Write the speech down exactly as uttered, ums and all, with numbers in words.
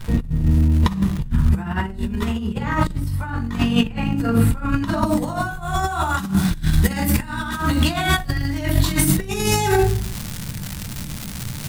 Rise from the ashes, from the anger, from the war. Let's come together, lift your spirit.